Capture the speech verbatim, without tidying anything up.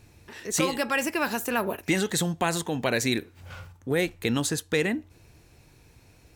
Sí, como que parece que bajaste la guardia. Pienso que son pasos como para decir, güey, que no se esperen